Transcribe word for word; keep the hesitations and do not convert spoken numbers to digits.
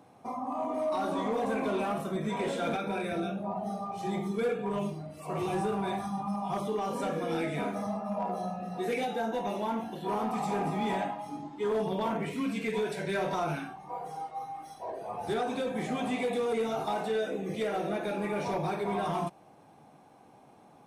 आज युवा जन कल्याण समिति के शाखा कार्यालय श्री कुबेरपुरम फर्टिलाइजर में हर्षोल्लास के साथ मनाया गया। जैसे कि आप जानते हैं, भगवान परशुराम जी चिरंजीवी है कि वो भगवान विष्णु जी के जो छठे अवतार हैं। देवादि जो विष्णु जी के जो आज उनकी आराधना करने का सौभाग्य मिला हम